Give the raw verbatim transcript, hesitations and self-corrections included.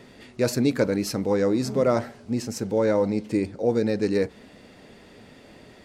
Ja se nikada nisam bojao izbora, nisam se bojao niti ove nedjelje.